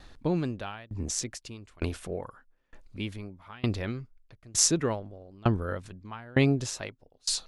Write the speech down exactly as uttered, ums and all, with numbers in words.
Bowman died in sixteen twenty-four, leaving behind him a considerable number of admiring disciples.